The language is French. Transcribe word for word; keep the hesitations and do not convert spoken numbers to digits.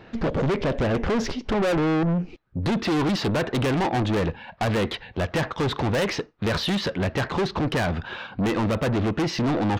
pour prouver que la Terre est creuse qui tombe à l'eau. Deux théories se battent également en duel, avec la Terre creuse convexe versus la Terre creuse concave. Mais on ne va pas développer, sinon on en